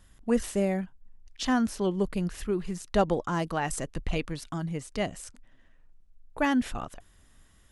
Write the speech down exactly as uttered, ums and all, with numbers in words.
with their Chancellor looking through his double eyeglass at the papers on his desk. Grandfather.